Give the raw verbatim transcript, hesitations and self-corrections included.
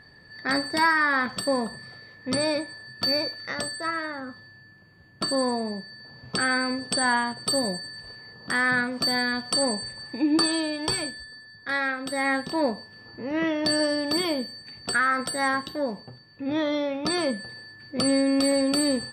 아자고 네, 네, 아자고 아자고 아자고 네, 네, 아자고 네, 네, 아자고 네, 네, 네, 네, 네.